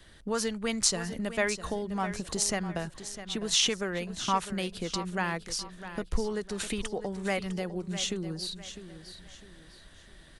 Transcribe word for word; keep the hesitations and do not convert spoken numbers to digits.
Was in winter, in a very cold month of December. She was shivering, half naked, in rags. Her poor little feet were all red in their wooden shoes.